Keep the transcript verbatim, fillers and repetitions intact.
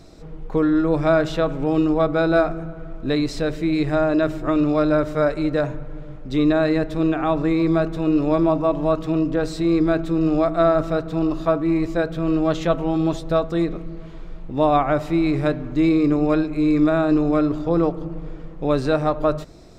كلها شر وبلاء ليس فيها نفع ولا فائدة، جناية عظيمة ومضرة جسيمة وآفة خبيثة وشر مستطير، ضاع فيها الدين والإيمان والخلق، وزهقت